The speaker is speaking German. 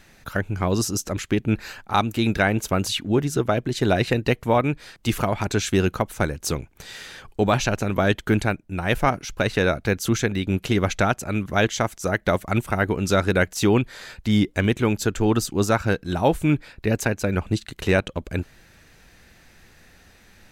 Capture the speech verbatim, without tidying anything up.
Krankenhauses ist am späten Abend gegen dreiundzwanzig Uhr diese weibliche Leiche entdeckt worden. Die Frau hatte schwere Kopfverletzungen. Oberstaatsanwalt Günther Neifer, Sprecher der zuständigen Clever Staatsanwaltschaft, sagte auf Anfrage unserer Redaktion, die Ermittlungen zur Todesursache laufen. Derzeit sei noch nicht geklärt, ob ein